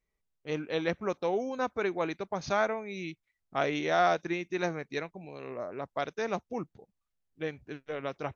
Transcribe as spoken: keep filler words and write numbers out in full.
Él, él explotó una, pero igualito pasaron y ahí a Trinity les metieron como la, la parte de los pulpos. Le, le- la tras-